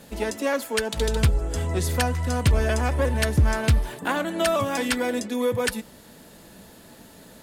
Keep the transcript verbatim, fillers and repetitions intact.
Get tears for your pillow. It's fucked up, but your happiness matter. I don't know how you really do it, but you